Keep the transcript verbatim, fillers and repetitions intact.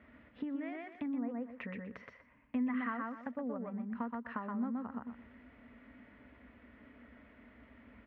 He lived in Lake Druit, in the house of a woman called Kala Moka.